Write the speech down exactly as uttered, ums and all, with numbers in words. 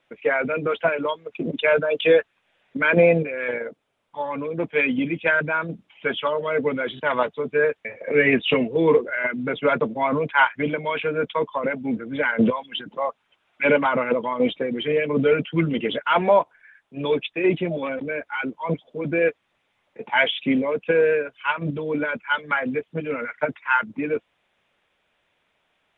کردن داشتن اعلام میکردن که من این قانون رو پیگیری کردم، سه چهار ماه گذشته توسط رئیس جمهور به صورت قانون تحویل ما شده تا کار بورسیج انجام میشه، تا بره مراحل قانونیش طی بشه، یه مقدار طول میکشه. اما نکته‌ای که مهمه الان خود تشکیلات هم دولت هم مجلس میدونن اصلا تبدیل